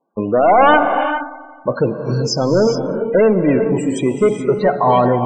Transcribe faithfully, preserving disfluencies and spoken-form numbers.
Bunda bakın insanın en büyük hususiyeti öte alem.